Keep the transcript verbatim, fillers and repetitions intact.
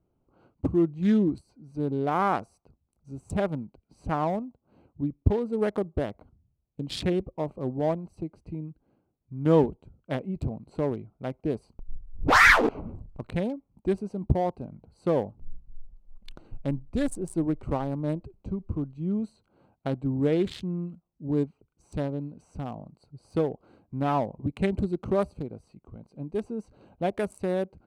produce the last, the seventh sound, we pull the record back in shape of a one sixteen note, uh, E-tone, sorry, like this. Okay, this is important. So, and this is the requirement to produce a duration with seven sounds. So now we came to the crossfader sequence, and this is, like I said,